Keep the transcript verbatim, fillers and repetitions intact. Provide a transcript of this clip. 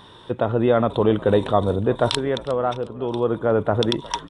தகுதியான தொழில் கிடைக்காமல் இருந்து தகுதியற்றவராக இருந்து ஒருவருக்கு அது தகுதி